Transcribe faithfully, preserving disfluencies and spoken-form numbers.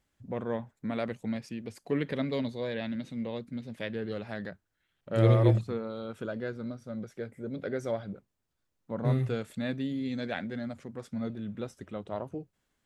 بره في ملعب الخماسي، بس كل الكلام ده وانا صغير يعني، مثلا لغايه مثلا في اعدادي ولا حاجه. آه، جميل رحت جدا. آه، في الاجازه مثلا، بس كانت لمده اجازه واحده. مرنت امم. في نادي نادي عندنا هنا في شبرا اسمه نادي البلاستيك، لو تعرفه.